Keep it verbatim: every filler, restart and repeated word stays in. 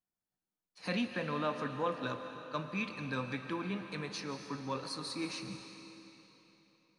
Harry Penola Football Club compete in the Victorian Amateur Football Association.